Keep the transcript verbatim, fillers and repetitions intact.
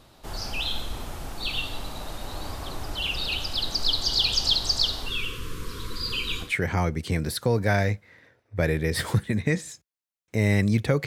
Not sure how I became the skull guy, but it is what it is. And Utopia